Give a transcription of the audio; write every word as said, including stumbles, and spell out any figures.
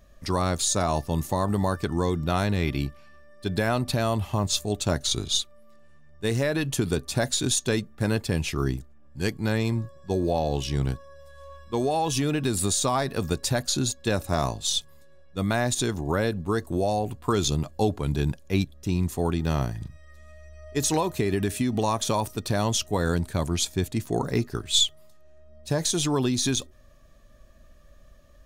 drive south on Farm to Market Road nine eighty to downtown Huntsville, Texas. They headed to the Texas State Penitentiary, nicknamed the Walls Unit. The Walls Unit is the site of the Texas Death House. The massive red brick-walled prison opened in eighteen forty-nine. It's located a few blocks off the town square and covers fifty-four acres. Texas releases